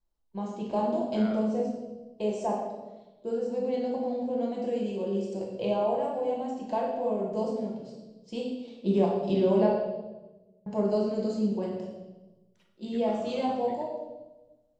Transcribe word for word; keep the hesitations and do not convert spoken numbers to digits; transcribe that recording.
masticando, Claro. entonces, exacto. Entonces voy poniendo como un cronómetro y digo, listo, eh, ahora voy a masticar por dos minutos, ¿sí? Y yo, y luego la por dos minutos cincuenta. Y Y cuando así de a masticas, poco.